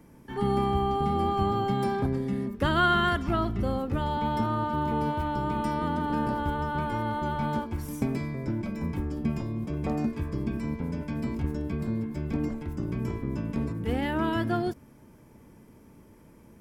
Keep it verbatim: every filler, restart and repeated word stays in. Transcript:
God wrote the rocks. There are those